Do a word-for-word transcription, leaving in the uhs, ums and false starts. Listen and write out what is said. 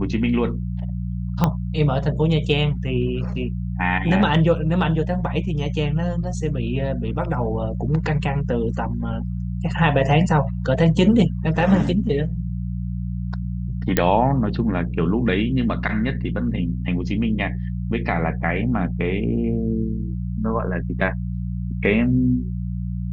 Hồ Chí Minh luôn? Không, em ở thành phố Nha Trang thì thì nếu mà À, anh vô nếu mà anh vô tháng bảy thì Nha Trang nó nó sẽ bị ờ, bị bắt đầu ờ, cũng căng căng từ tầm ờ, chắc hai ba tháng sau, cỡ tháng chín đi, tháng tám tháng chín gì đó. thì đó nói chung là kiểu lúc đấy nhưng mà căng nhất thì vẫn thành thành phố Hồ Chí Minh nha. Với cả là cái mà cái nó gọi là gì ta, cái